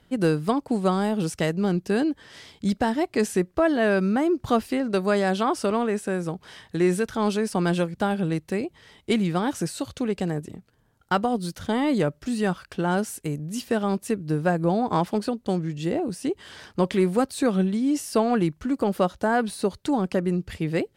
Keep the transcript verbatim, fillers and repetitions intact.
de Vancouver jusqu'à Edmonton, il paraît que c'est pas le même profil de voyageurs selon les saisons. Les étrangers sont majoritaires l'été et l'hiver, c'est surtout les Canadiens. À bord du train, il y a plusieurs classes et différents types de wagons en fonction de ton budget aussi. Donc, les voitures-lits sont les plus confortables, surtout en cabine privée.